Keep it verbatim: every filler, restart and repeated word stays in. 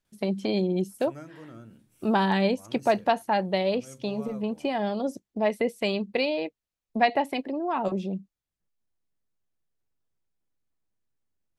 sente isso, 지난 거는 mas que pode 왕실, passar dez, 왕을 quinze, vinte 보호하고 anos, vai ser sempre, vai estar sempre no auge.